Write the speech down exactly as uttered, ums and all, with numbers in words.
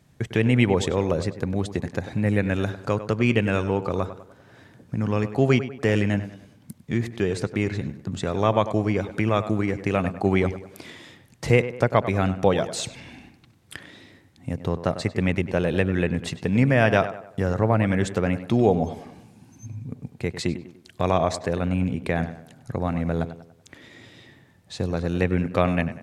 Yhtyeen nimi voisi olla, ja sitten muistin, että neljännellä kautta viidennellä luokalla minulla oli kuvitteellinen yhtye, josta piirsin tämmöisiä lavakuvia, pilakuvia, tilannekuvia. Te Takapihan pojats. Ja tuota, sitten mietin tälle levylle nyt sitten nimeä, ja, ja Rovaniemen ystäväni Tuomo keksi ala-asteella niin ikään Rovaniemellä sellaisen levyn kannen